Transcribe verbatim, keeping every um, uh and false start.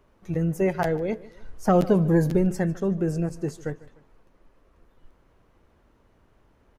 Lindsay Highway, south of Brisbane Central Business District.